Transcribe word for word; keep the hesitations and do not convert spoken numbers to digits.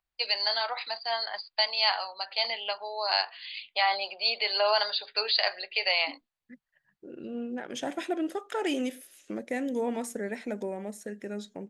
ان انا اروح مثلا اسبانيا او مكان اللي هو يعني جديد، اللي هو انا ما شفتوش قبل كده يعني. م، لا مش عارفة، احنا بنفكر يعني في مكان جوه مصر، رحلة جوه مصر كده